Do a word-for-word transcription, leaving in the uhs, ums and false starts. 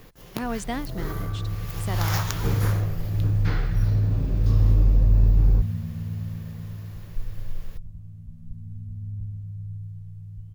How is that managed? Said I.